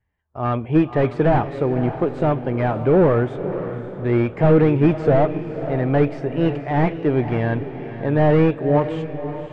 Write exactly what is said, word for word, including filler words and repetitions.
um, heat takes it out. So when you put something outdoors, the coating heats up and it makes the ink active again, and that ink wants